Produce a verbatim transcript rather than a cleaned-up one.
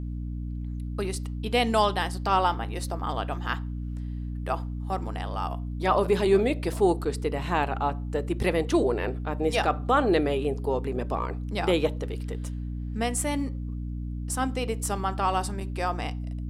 Och just i den åldern så talar man just om alla de här då hormonella och... Ja, och vi har ju mycket fokus till det här, att till preventionen, att ni ska ja. banne mig inte gå och bli med barn. Ja. Det är jätteviktigt. Men sen, samtidigt som man talar så mycket om